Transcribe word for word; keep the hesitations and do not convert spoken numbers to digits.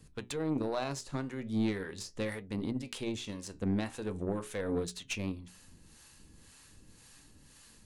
But during the last hundred years, there had been indications that the method of warfare was to change.